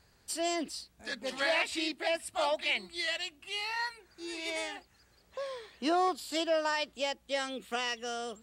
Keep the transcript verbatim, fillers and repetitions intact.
Since the, the trash heap has spoken yet again? Yeah. You'll see the light yet, young Fraggle.